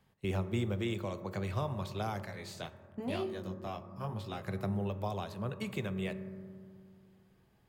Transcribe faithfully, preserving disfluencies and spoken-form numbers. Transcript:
ihan viime viikolla, kun mä kävin hammaslääkärissä. Niin? Ja, ja tota, hammaslääkäri tämän mulle valaisi. Mä en ikinä miettinyt.